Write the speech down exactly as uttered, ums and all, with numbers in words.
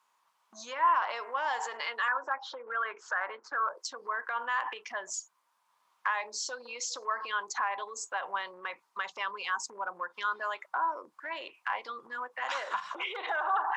Yeah, it was. And, and I was actually really excited to to work on that because I'm so used to working on titles that when my, my family asks me what I'm working on, they're like, oh, great. I don't know what that is. You know?